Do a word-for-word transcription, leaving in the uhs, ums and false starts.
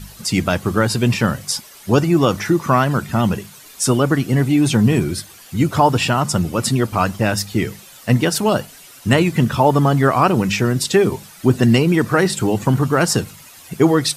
To you by Progressive Insurance. Whether you love true crime or comedy, celebrity interviews or news, you call the shots on what's in your podcast queue. And guess what? Now you can call them on your auto insurance too with the Name Your Price tool from Progressive. It works